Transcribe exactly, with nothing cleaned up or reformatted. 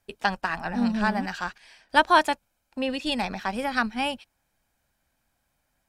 ต่างๆอะไรของท่านนะคะแล้วพอจะมีวิธีไหนไหมคะที่จะทำให้